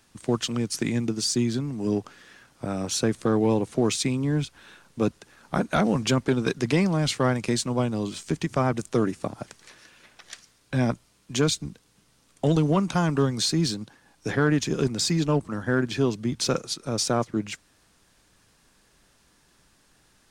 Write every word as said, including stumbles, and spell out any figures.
Unfortunately, it's the end of the season. We'll uh, say farewell to four seniors. But I, I want to jump into the, the game last Friday, in case nobody knows, it was fifty-five to thirty-five. Now, just only one time during the season, the Heritage in the season opener, Heritage Hills beat uh, Southridge